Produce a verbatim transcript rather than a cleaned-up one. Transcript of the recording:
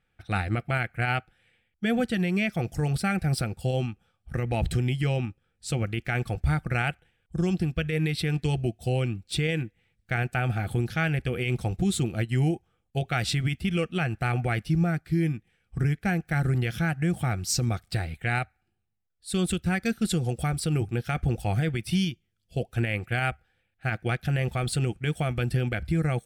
กหลายมากๆครับไม่ว่าจะในแง่ของโครงสร้างทางสังคมระบอบทุนนิยมสวัสดิการของภาครัฐรวมถึงประเด็นในเชิงตัวบุคคลเช่นการตามหาคุณค่าในตัวเองของผู้สูงอายุโอกาสชีวิตที่ลดหลั่นตามวัยที่มากขึ้นหรือการการุญยฆาตด้วยความสมัครใจครับส่วนสุดท้ายก็คือส่วนของความสนุกนะครับผมขอให้ไว้ที่หกคะแนนครับหากวัดคะแนนความสนุกด้วยความบันเทิงแบบที่เรา